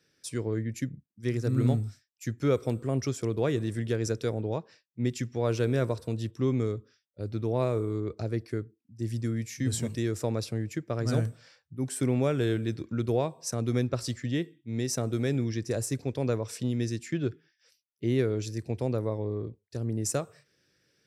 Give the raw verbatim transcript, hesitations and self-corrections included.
sur YouTube véritablement. Mmh. Tu peux apprendre plein de choses sur le droit, il y a des vulgarisateurs en droit, mais tu ne pourras jamais avoir ton diplôme euh, de droit euh, avec euh, des vidéos YouTube ou des euh, formations YouTube, par exemple. Ouais. Donc, selon moi, le, le, le droit, c'est un domaine particulier, mais c'est un domaine où j'étais assez content d'avoir fini mes études et euh, j'étais content d'avoir euh, terminé ça.